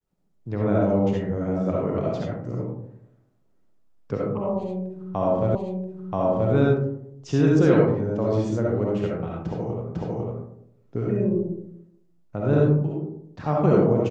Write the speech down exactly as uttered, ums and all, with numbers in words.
牛奶欧平安稍微把它抢走。对啊，哦，好，反好，反正其实最有名的东西是那个温泉馒头了，头了，对，嗯，反正我它会有温